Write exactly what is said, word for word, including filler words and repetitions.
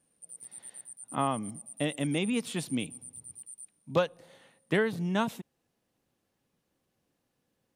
Um, and, and maybe it's just me, but there is nothing